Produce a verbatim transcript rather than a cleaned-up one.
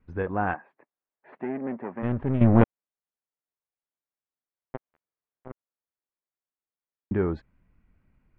That last statement of Anthony Windows